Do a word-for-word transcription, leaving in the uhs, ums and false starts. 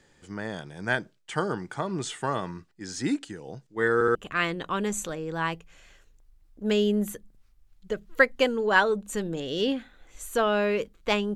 man. And that term comes from Ezekiel, where... And honestly, like, means the frickin' world to me. So thank